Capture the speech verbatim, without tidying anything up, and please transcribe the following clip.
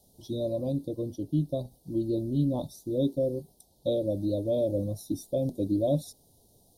Originariamente concepita, Wilhelmina Slater era di avere un assistente diverso